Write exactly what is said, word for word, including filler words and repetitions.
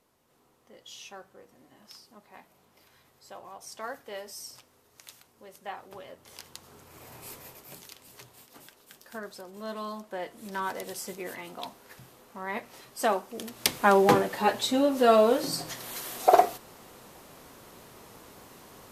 that's sharper than this. Okay, so I'll start this with that width. Curves a little, but not at a severe angle. All right, so I will want to cut two of those.